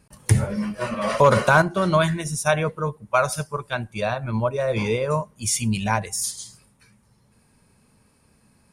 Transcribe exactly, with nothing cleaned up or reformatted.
Por tanto, no es necesario preocuparse por cantidad de memoria de vídeo y similares.